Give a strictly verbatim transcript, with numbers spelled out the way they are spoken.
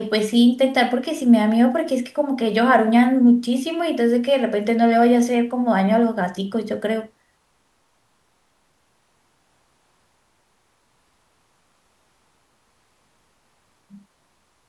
Pues sí, intentar porque sí me da miedo porque es que como que ellos aruñan muchísimo y entonces que de repente no le vaya a hacer como daño a los gaticos, yo creo.